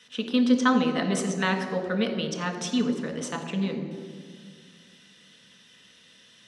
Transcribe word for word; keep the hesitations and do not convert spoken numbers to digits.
She came to tell me that Missus Max will permit me to have tea with her this afternoon.